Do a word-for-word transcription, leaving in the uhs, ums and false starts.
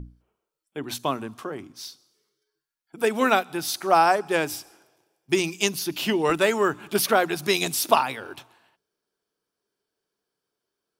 They responded in praise. They were not described as being insecure. They were described as being inspired.